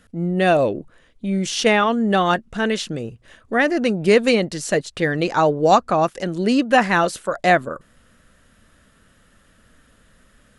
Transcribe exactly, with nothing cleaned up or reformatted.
No, you shall not punish me. Rather than give in to such tyranny, I'll walk off and leave the house forever.